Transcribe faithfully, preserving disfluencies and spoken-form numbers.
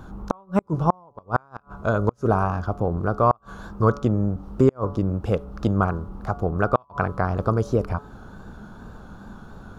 ต้องให้คุณพ่อแบบว่าเอองดสุราครับผมแล้วก็งดกินเปรี้ยวกินเผ็ดกินมันครับผมแล้วก็ออกกำลังกายแล้วก็ไม่เครียดครับ